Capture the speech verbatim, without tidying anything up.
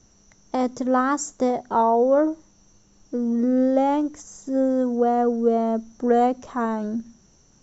At last the hour lengths were broken.